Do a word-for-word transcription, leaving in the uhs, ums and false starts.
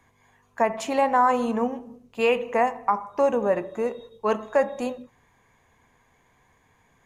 கற்றில னாயினும் கேட்க அஃதொருவற்கு ஒற்கத்தின்